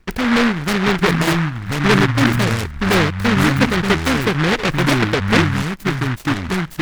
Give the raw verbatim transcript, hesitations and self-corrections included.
thông minh văn minh hiện đại là một cơ sở để thành lập cho thành phố công sở mới ở phía Bắc Tổ quốc.